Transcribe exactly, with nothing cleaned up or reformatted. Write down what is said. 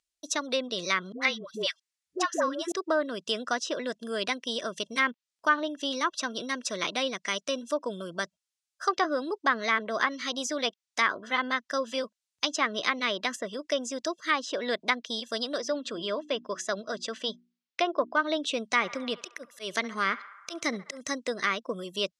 trong đêm để làm ngay một việc. Trong số những YouTuber nổi tiếng có triệu lượt người đăng ký ở Việt Nam, Quang Linh Vlog trong những năm trở lại đây là cái tên vô cùng nổi bật. Không theo hướng mukbang làm đồ ăn hay đi du lịch, tạo drama câu view, anh chàng Nghệ An này đang sở hữu kênh YouTube hai triệu lượt đăng ký với những nội dung chủ yếu về cuộc sống ở châu Phi. Kênh của Quang Linh truyền tải thông điệp tích cực về văn hóa, tinh thần tương thân tương ái của người Việt.